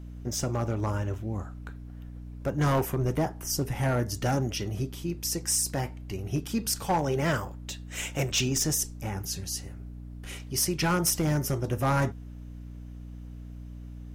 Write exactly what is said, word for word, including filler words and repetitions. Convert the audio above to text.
in some other line of work. But no, from the depths of Herod's dungeon, he keeps expecting, he keeps calling out, and Jesus answers him. You see, John stands on the divide